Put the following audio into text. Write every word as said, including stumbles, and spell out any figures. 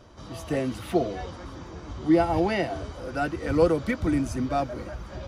stands for. We are aware that a lot of people in Zimbabwe